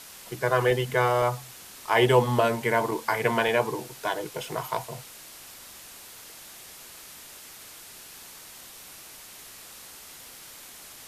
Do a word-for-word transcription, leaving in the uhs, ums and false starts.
Capitán América, Iron Man, que era bru Iron Man era brutal el personajazo.